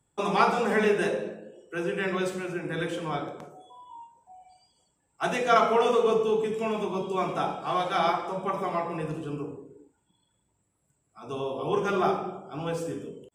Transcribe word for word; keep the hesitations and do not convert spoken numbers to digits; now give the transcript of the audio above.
ಒಂದು ಮಾತನ್ನು ಹೇಳಿದ್ದೆ, ಪ್ರೆಸಿಡೆಂಟ್ ವೈಸ್ ಪ್ರೆಸಿಡೆಂಟ್ ಎಲೆಕ್ಷನ್ ಆಗಿ ಅಧಿಕಾರ ಕೊಡೋದು ಗೊತ್ತು, ಕಿತ್ಕೊಳ್ಳೋದು ಗೊತ್ತು ಅಂತ. ಆವಾಗ ತಪ್ಪರ್ಥ ಮಾಡ್ಕೊಂಡಿದ್ರು ಜನರು. ಅದು ಅವ್ರಿಗೆಲ್ಲ ಅನ್ವಯಿಸ್ತಿತ್ತು.